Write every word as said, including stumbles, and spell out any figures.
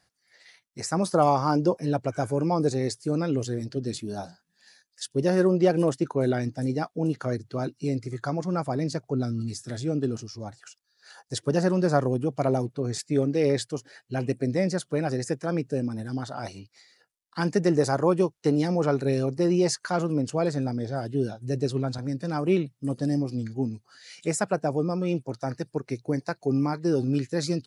Estamos trabajando en la plataforma donde se gestionan los eventos de ciudad. Después de hacer un diagnóstico de la ventanilla única virtual, identificamos una falencia con la administración de los usuarios. Después de hacer un desarrollo para la autogestión de estos, las dependencias pueden hacer este trámite de manera más ágil. Antes del desarrollo teníamos alrededor de diez casos mensuales en la mesa de ayuda. Desde su lanzamiento en abril no tenemos ninguno. Esta plataforma es muy importante porque cuenta con más de dos mil trescientos